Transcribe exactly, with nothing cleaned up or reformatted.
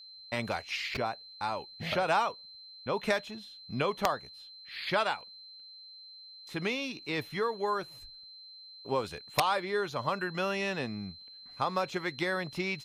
and got shut out. Right. Shut out. No catches, no targets. Shut out. To me, if you're worth, what was it, five years, one hundred million dollars, and how much of it guaranteed?